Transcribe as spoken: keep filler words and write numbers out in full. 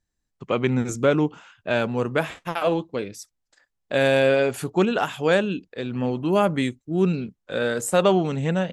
تبقى بالنسبة له آه، مربحة أو كويسة. آه، في كل الأحوال الموضوع بيكون آه، سببه من هنا